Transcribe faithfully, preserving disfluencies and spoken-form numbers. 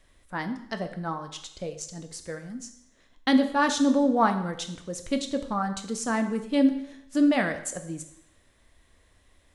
friend of acknowledged taste and experience, and a fashionable wine merchant was pitched upon to decide with him the merits of these